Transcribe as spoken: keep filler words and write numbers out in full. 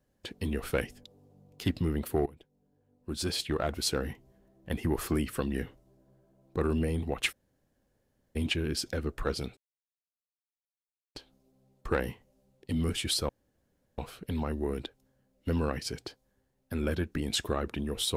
in your faith. Keep moving forward. Resist your adversary, and he will flee from you. But remain watchful. Danger is ever present. Pray. Immerse yourself in my word. Memorize it, and let it be inscribed in your soul.